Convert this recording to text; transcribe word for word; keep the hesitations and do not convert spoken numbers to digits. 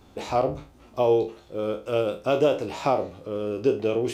الحرب أو أداة الحرب ضد روسيا